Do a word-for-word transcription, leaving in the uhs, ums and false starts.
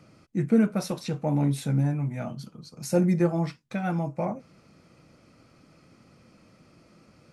Il peut ne pas sortir pendant une semaine ou bien ça, ça, ça lui dérange carrément pas.